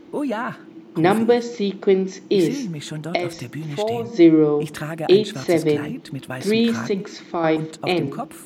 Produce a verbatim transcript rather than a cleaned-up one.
Oh ja. Number sequence is S four zero eight seven three six five N.